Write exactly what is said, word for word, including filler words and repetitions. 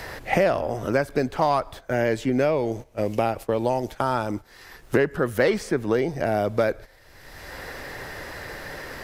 hell. And that's been taught, uh, as you know, uh, by, for a long time, very pervasively, uh, but